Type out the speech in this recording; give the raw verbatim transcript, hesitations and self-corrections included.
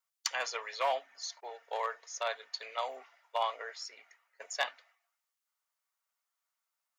As a result, the school board decided to no longer seek consent.